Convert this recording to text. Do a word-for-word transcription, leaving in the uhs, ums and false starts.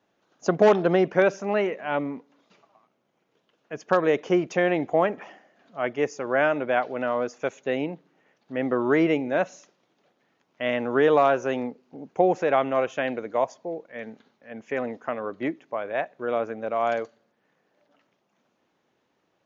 It's important to me personally. Um, it's probably a key turning point, I guess, around about when I was fifteen. I remember reading this and realizing, Paul said, I'm not ashamed of the gospel, and, and feeling kind of rebuked by that, realizing that I